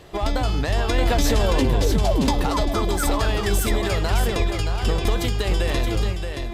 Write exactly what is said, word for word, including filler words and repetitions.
Mesmo, hein, cachorro? Cada produção é M C milionário? Não tô te entendendo.